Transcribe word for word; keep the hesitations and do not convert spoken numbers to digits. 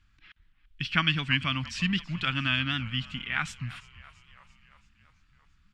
Ich kann mich auf jeden Fall noch ziemlich gut daran erinnern, wie ich die ersten